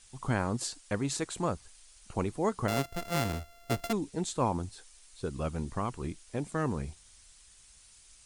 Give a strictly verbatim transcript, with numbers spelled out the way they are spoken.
crowns every six months. Twenty-four crowns per annum, with two installments, said Levin promptly and firmly.